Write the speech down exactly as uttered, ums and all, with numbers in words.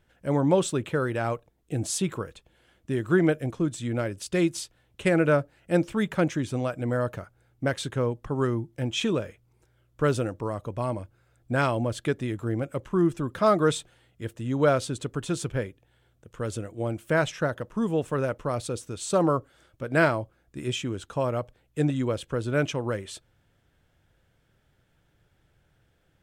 and were mostly carried out in secret. The agreement includes the United States, Canada, and three countries in Latin America, Mexico, Peru, and Chile. President Barack Obama now must get the agreement approved through Congress if the U S is to participate. The president won fast-track approval for that process this summer, but now the issue is caught up in the U S presidential race.